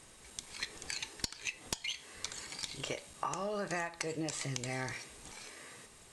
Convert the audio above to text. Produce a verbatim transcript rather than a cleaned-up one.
Get all of that goodness in there.